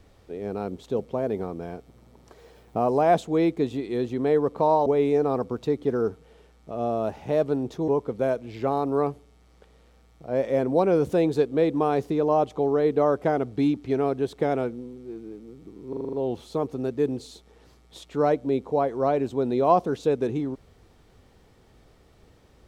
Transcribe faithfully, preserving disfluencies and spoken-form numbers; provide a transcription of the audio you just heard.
and I'm still planning on that. Uh, last week, as you, as you may recall, weigh in on a particular uh, heaven book of that genre. Uh, and one of the things that made my theological radar kind of beep, you know, just kind of a little something that didn't s- strike me quite right, is when the author said that he